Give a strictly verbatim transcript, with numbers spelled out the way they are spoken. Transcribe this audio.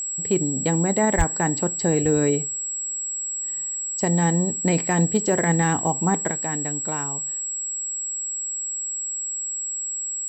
ถิ่นยังไม่ได้รับการชดเชยเลยฉะนั้นในการพิจารณาออกมาตรการดังกล่าว